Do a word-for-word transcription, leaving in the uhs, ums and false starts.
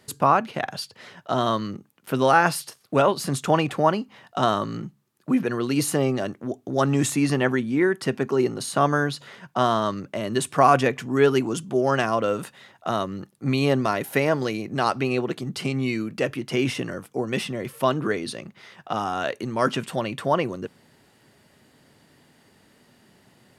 podcast. Um, for the last, well, since twenty twenty, um, we've been releasing a, one new season every year, typically in the summers. Um, and this project really was born out of um, me and my family not being able to continue deputation or, or missionary fundraising uh, in March of twenty twenty when the